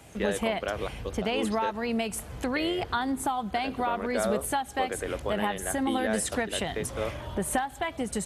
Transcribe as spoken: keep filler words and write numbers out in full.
was hit. Today's robbery makes three unsolved bank robberies with suspects that have similar descriptions. The suspect is